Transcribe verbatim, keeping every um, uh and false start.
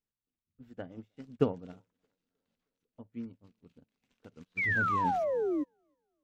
Wydaje mi się, dobra. Opinii, o kurde, zgadzam się, że robiłem.